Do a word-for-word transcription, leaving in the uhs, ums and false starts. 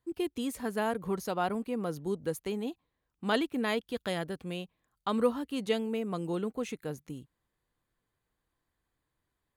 ان کے تیس ہزار گھڑ سواروں کے مضبوط دستے نے ملک نائک کی قیادت میں امروہہ کی جنگ میں منگولوں کو شکست دی۔